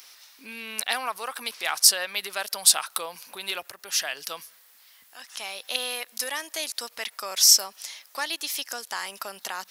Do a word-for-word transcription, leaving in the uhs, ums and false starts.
Mm, è un lavoro che mi piace, mi diverto un sacco, quindi l'ho proprio scelto. Ok, e durante il tuo percorso quali difficoltà hai incontrato?